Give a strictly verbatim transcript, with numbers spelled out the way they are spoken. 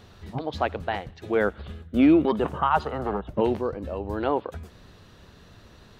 almost like a bank, to where you will deposit into this over and over and over.